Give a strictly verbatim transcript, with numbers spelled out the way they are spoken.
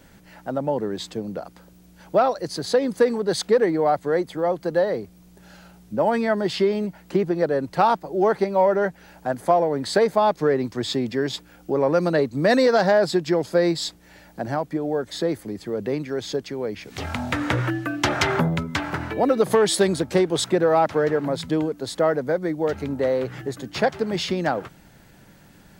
and the motor is tuned up. Well, it's the same thing with the skidder you operate throughout the day. Knowing your machine, keeping it in top working order, and following safe operating procedures will eliminate many of the hazards you'll face and help you work safely through a dangerous situation. One of the first things a cable skidder operator must do at the start of every working day is to check the machine out.